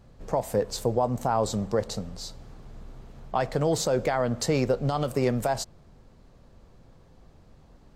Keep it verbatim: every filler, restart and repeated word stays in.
profits for one thousand Britons. I can also guarantee that none of the investors